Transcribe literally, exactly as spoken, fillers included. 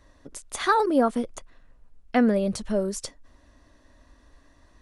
"Tell me of it," Emily interposed.